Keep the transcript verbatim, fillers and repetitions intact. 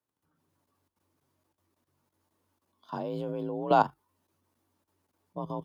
ใครจะไปรู้ล่ะว่าเขา